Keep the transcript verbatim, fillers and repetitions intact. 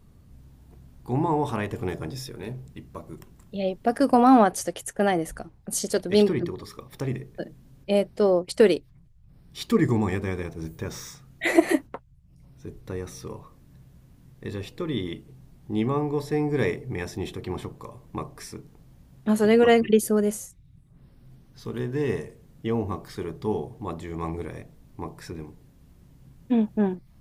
ごまんは払いたくない感じですよね、一泊。いや、一泊ごまんはちょっときつくないですか？私ちょっとえ、一人っ貧乏。てことですか？二人で？えっと、一人。一人ごまん、やだやだやだ、絶対安。絶対安わ。え、じゃあ一人にまんごせん円ぐらい目安にしときましょうか、マックス。まあ、そ一泊。れぐらいが理想です。それでよんはくすると、まあじゅうまんぐらい、マックスでも。うんうん。